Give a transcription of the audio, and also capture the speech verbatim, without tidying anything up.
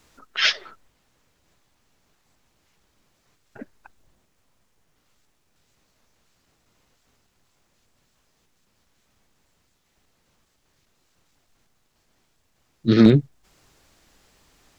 Mm-hmm.